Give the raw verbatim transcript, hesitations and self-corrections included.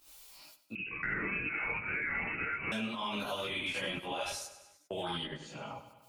Been on the Call of Duty train for the last four years now.